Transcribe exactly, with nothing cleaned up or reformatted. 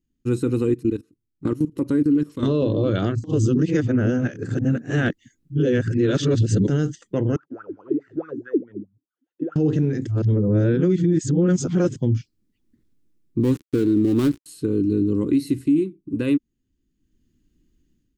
زر طاقية الإخفاء. عارفه بتاع طاقية الإخفاء؟ اه اه يعني قصدي كيف انا خلينا قاعد لا يا اخي الاشخاص بس انا اتفرجت على خمس دقايق منه. هو كان انت عارف لو في يسمونه مسح حالاتهم. بص، الممثل الرئيسي فيه دايما